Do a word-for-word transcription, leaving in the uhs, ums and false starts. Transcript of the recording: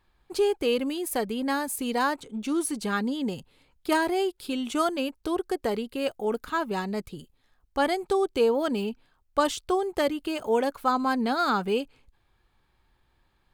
જે તેરમી સદીના સિરાજ જુઝજાનીને ક્યારેય ખિલજોને તુર્ક તરીકે ઓળખાવ્યા નથી, પરંતુ તેઓને પશ્તુન તરીકે ઓળખવામાં ન આવે